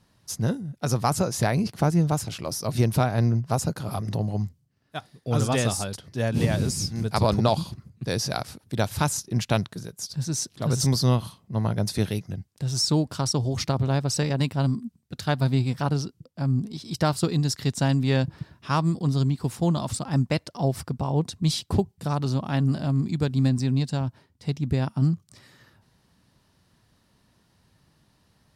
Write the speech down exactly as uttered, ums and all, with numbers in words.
Ne? Also Wasser ist ja eigentlich quasi ein Wasserschloss. Auf jeden Fall ein Wassergraben drumherum. Ja, ohne also Wasser der ist, halt. Der leer ist. Mit aber so noch. Der ist ja wieder fast instand gesetzt. Das ist, ich glaube, jetzt ist, muss noch, noch mal ganz viel regnen. Das ist so krasse Hochstapelei, was der Janik gerade betreibt, weil wir hier gerade, ähm, ich, ich darf so indiskret sein, wir haben unsere Mikrofone auf so einem Bett aufgebaut. Mich guckt gerade so ein ähm, überdimensionierter Teddybär an.